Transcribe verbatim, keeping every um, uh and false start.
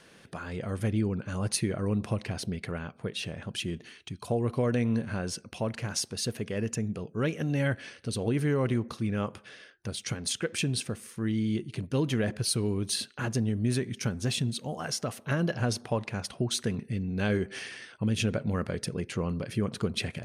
by our video on Alitu, our own podcast maker app, which uh, helps you do call recording, has podcast-specific editing built right in there, does all of your audio cleanup, does transcriptions for free. You can build your episodes, adds in your music, transitions, all that stuff. And it has podcast hosting in now. I'll mention a bit more about it later on, but if you want to go and check it out,